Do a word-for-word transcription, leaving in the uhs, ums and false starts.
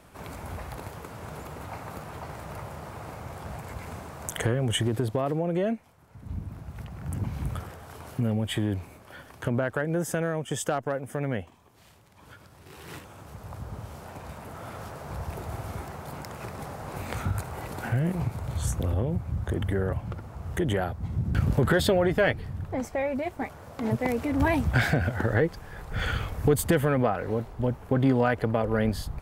Okay, I want you to get this bottom one again. And then I want you to come back right into the center. I want you to stop right in front of me. All right, slow. Good girl. Good job. Well, Kristen, what do you think? It's very different in a very good way. All right. What's different about it? What what what do you like about Rain's